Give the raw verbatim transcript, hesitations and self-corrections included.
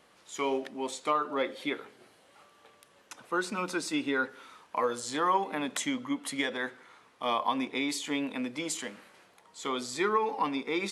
So we'll start right here. The first notes I see here are a zero and a two grouped together uh, on the A string and the D string. So a zero on the A